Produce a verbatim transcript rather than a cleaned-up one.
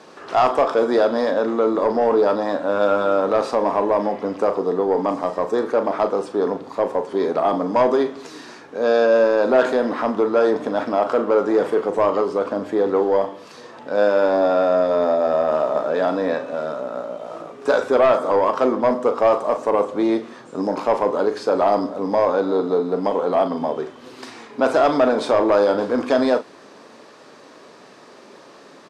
اعتقد يعني الامور يعني آه لا سمح الله ممكن تاخذ اللي هو منحى خطير كما حدث في انخفض في العام الماضي. آه لكن الحمد لله يمكن احنا اقل بلديه في قطاع غزه كان فيها اللي هو آه يعني آه تاثيرات او اقل منطقه تاثرت بالمنخفض اليكسا العام المر العام الماضي. نتامل ان شاء الله يعني بامكانيات